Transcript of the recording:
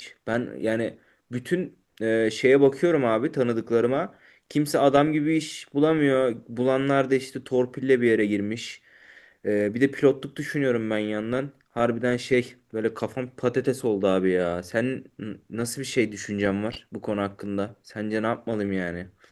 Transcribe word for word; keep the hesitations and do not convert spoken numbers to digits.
Ben yani bütün e, şeye bakıyorum abi, tanıdıklarıma. Kimse adam gibi iş bulamıyor. Bulanlar da işte torpille bir yere girmiş. E, bir de pilotluk düşünüyorum ben yandan. Harbiden şey, böyle kafam patates oldu abi ya. Sen n- nasıl bir şey düşüncen var bu konu hakkında? Sence ne yapmalıyım yani?